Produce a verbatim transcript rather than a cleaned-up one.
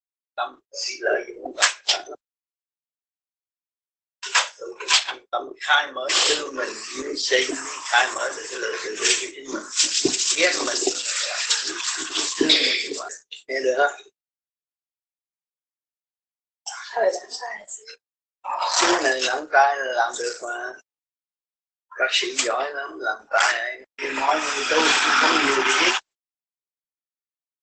tâm xí lợi dụng tâm khai mở đưa mình như xây khai mở được cái lợi từ của chính mình ghét mình nghe được không? Cái này làm tay là làm được mà bác sĩ giỏi lắm làm tay ấy cái món như tôi không nhiều gì hết